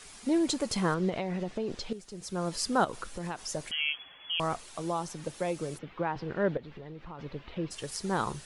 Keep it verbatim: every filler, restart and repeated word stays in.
Nearer to the town, the air had a faint taste and smell of smoke, perhaps after or a loss of the fragrance of grass and herbage than any positive taste or smell.